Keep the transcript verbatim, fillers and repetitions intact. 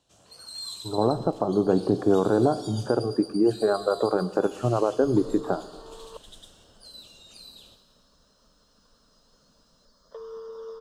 Nola zapaldu daiteke horrela infernutik ihesean datorren pertsona baten bizitza?